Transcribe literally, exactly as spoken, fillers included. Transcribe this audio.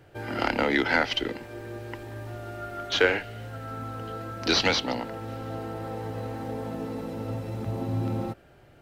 I know you have to. Sir? Dismiss Miller.